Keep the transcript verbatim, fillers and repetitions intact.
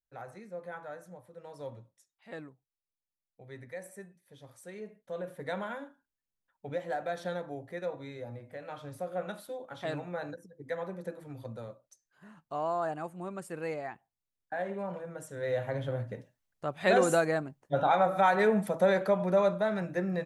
العزيز، هو كريم عبد العزيز المفروض ان هو ظابط، حلو. وبيتجسد في شخصيه طالب في جامعه، وبيحلق بقى شنبه وكده، وبي يعني كانه عشان يصغر نفسه، عشان حلو. هما الناس اللي في الجامعه دول بيتاجروا في المخدرات. اه يعني هو في مهمة سرية يعني. ايوه، مهمه سريه حاجه شبه كده. طب حلو، ده بس جامد. بتعرف بقى عليهم، فطارق كابو دوت بقى من ضمن